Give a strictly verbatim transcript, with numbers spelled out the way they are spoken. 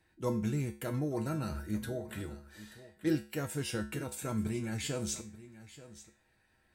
De bleka målarna i Tokyo, vilka försöker att frambringa känslan.